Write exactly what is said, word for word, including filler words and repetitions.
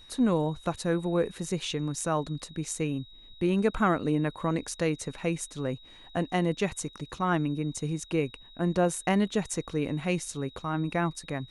To North, that overworked physician was seldom to be seen, being apparently in a chronic state of hastily and energetically climbing into his gig, and as energetically and hastily climbing out again.